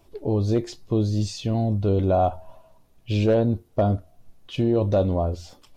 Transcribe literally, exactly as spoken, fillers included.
aux expositions de la Jeune peinture danoise.